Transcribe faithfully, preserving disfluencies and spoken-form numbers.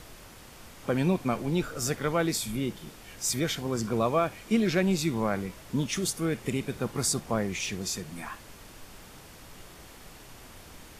Поминутно у них закрывались веки, свешивалась голова, или же они зевали, не чувствуя трепета просыпающегося дня.